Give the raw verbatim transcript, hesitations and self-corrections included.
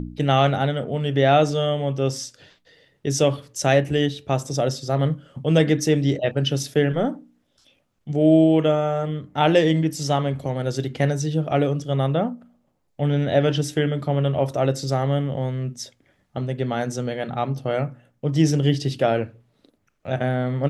genau in einem Universum und das ist auch zeitlich, passt das alles zusammen. Und dann gibt es eben die Avengers-Filme, wo dann alle irgendwie zusammenkommen. Also die kennen sich auch alle untereinander. Und in den Avengers-Filmen kommen dann oft alle zusammen und haben dann gemeinsam irgendein Abenteuer. Und die sind richtig geil. Ähm,